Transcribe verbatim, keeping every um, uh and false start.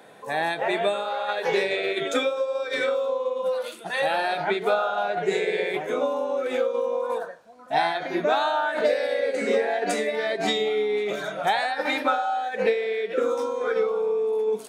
Happy birthday to you. Happy birthday to you. Happy birthday dear Divya ji. Happy birthday to you.